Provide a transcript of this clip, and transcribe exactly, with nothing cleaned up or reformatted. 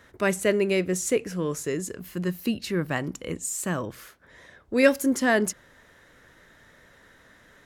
by sending over six horses for the feature event itself. We often turn to